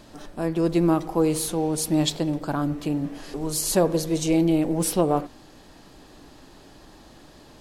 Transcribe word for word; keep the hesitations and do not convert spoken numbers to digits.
ljudima koji su smješteni u karantin uz sve obezbeđenje uslova.